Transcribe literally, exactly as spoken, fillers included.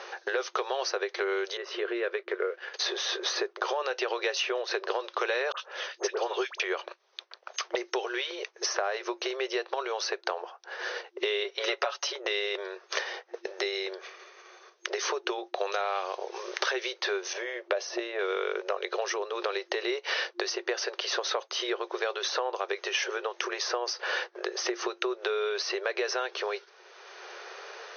L'œuvre commence avec le Dies Irae, avec le, ce, ce, cette grande interrogation, cette grande colère, cette grande rupture. Et pour lui, ça a évoqué immédiatement le onze septembre. Et il est parti des, des, des photos qu'on a très vite vues passer euh, dans les grands journaux, dans les télés, de ces personnes qui sont sorties recouvertes de cendres avec des cheveux dans tous les sens, ces photos de ces magasins qui ont été